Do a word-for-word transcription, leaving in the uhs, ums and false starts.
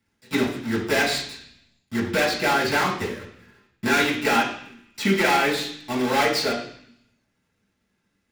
you know, your best, your best guys out there. Now you've got two guys on the right side.